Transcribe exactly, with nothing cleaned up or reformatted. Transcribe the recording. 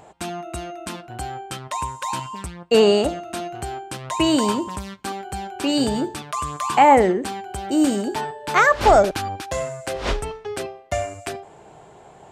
A P P L E apple.